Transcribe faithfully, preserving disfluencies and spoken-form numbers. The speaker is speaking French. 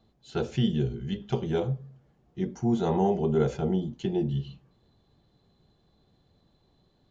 Sa fille, Victoria, épouse un membre de la famille Kennedy.